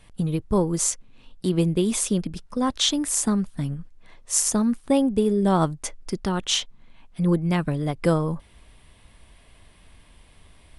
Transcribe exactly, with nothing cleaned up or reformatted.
In repose, even they seemed to be clutching something, something they loved to touch and would never let go.